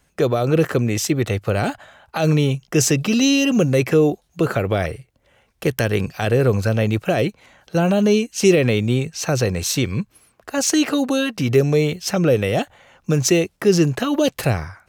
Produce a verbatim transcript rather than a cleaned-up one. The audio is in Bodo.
गोबां रोखोमनि सिबिथाइफोरा आंनि गोसो गिलिर मोन्नायखौ बोखारबाय, केटारिं आरो रंजानायनिफ्राय लानानै जिरायनायनि साजायनायसिम, गासैखौबो दिदोमै सामलायनाया मोनसे गोजोनथाव बाथ्रा।